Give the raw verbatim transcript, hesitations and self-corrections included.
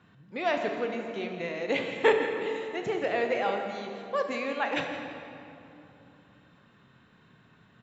Maybe I should put this game there. Then, then change to everything L C. What do you like?